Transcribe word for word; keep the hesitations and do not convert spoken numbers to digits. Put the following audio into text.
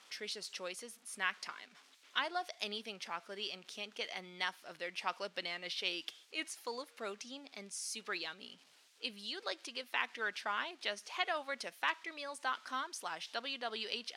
Trisha's Choices snack time. I love anything chocolatey and can't get enough of their chocolate banana shake. It's full of protein and super yummy. If you'd like to give Factor a try, just head over to factormeals.com slash WWHLP